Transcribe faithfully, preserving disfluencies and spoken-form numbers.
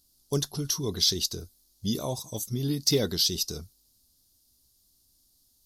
und Kulturgeschichte wie auch auf Militärgeschichte.